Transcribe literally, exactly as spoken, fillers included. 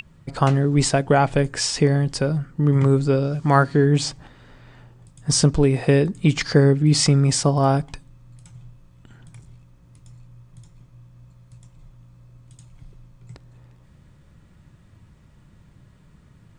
on your reset graphics here to remove the markers, and simply hit each curve you see me select.